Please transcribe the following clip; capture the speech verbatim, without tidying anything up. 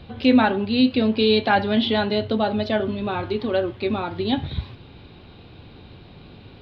के मारूंगी क्योंकि ताजवंश आंदे तो बाद मैं झाड़ू नहीं मारती, थोड़ा रुक के मारती हाँ।